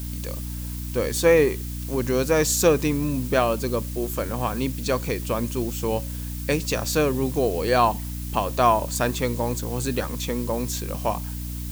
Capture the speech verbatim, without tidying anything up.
的。对，所以我觉得在设定目标的这个部分的话，你比较可以专注说，哎，假设如果我要跑到三千公尺或是两千公尺的话，